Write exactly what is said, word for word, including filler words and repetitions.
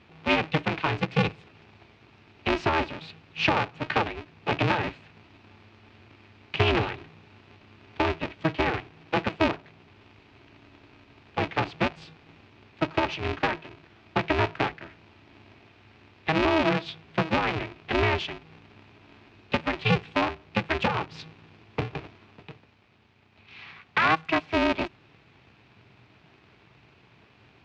They have different kinds of teeth. Incisors, sharp for cutting, like a knife. Canine, pointed for tearing, like a fork. Bicuspids, for crushing and cracking, like a nutcracker. And molars for grinding and mashing. Different teeth for different jobs. Ask a food